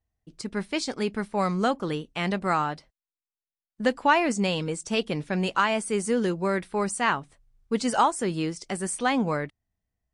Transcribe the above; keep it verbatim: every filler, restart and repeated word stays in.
to proficiently perform locally and abroad. The choir's name is taken from the Isizulu word for south, which is also used as a slang word